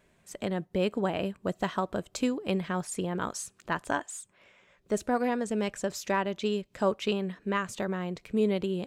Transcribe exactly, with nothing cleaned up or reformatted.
in a big way with the help of two in-house C M Os. That's us. This program is a mix of strategy, coaching, mastermind, community,